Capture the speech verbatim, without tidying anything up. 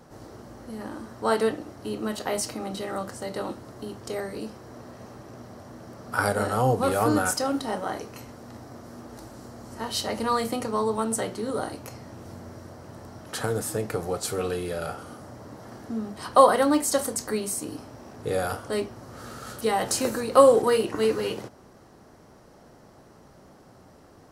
Yeah. Well, I don't eat much ice cream in general because I don't eat dairy. I don't but know, what beyond that. What foods don't I like? Gosh, I can only think of all the ones I do like. I'm trying to think of what's really... Uh... Hmm. Oh, I don't like stuff that's greasy. Yeah. Like, yeah, too greasy. Oh, wait, wait, wait.